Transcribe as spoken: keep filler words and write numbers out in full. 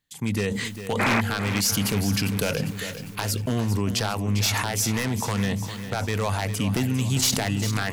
میده با این همه ریسکی که وجود داره، از عمر و جوونیش هزینه میکنه و به راحتی بدون هیچ دلیل